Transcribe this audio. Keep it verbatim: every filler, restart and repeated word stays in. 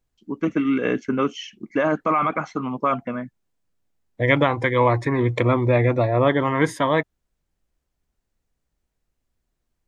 وتقفل السندوتش وتلاقيها طالعه معاك احسن من المطاعم كمان. يا جدع انت جوعتني بالكلام ده يا جدع، يا راجل انا لسه